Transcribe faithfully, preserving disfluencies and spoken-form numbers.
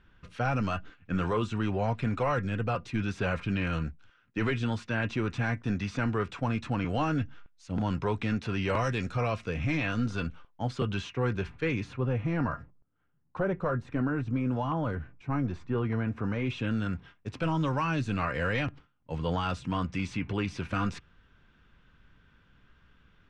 Fatima in the Rosary Walk and Garden at about two this afternoon. The original statue attacked in December of twenty twenty-one. Someone broke into the yard and cut off the hands and also destroyed the face with a hammer. Credit card skimmers, meanwhile, are trying to steal your information, and it's been on the rise in our area. Over the last month, D C police have found